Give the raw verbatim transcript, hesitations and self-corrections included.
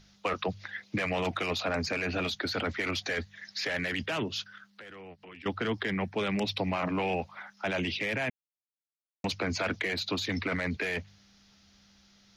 puerto, de modo que los aranceles a los que se refiere usted sean evitados. Pero yo creo que no podemos tomarlo a la ligera. Podemos pensar que esto simplemente